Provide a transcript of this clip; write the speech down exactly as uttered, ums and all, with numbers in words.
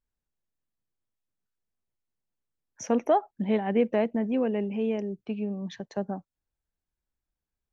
سلطة اللي هي العادية بتاعتنا دي، ولا اللي هي اللي بتيجي مشطشطة؟